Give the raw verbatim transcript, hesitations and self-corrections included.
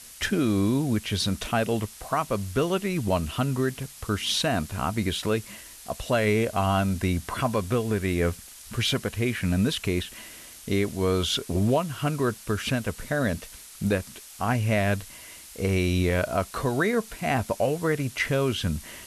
two, which is entitled Probability one hundred percent. Obviously, a play on the probability of precipitation. In this case, it was one hundred percent apparent that I had a, a career path already chosen